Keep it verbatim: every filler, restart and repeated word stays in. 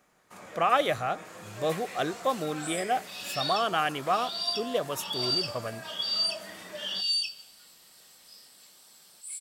प्रायः बहु अल्पमूल्येन समानानि वा तुल्यवस्तूनि भवन्ति।